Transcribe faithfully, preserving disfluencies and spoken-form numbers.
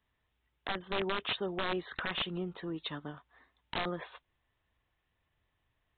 As they watched the waves crashing into each other, Alice